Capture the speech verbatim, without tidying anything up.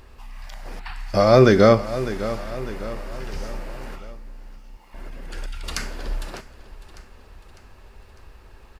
Ah, legal. Ah, legal. Ah, legal. Ah, legal.